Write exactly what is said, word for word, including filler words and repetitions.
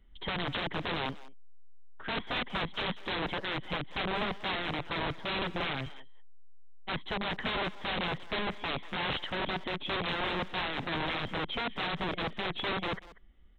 Tony Jacob eight. Krusek has just done to Earth had suddenly fired from its way of Mars. As to what comet site Spencer slash twenty thirteen alien fired from Mars in two thousand thirteen.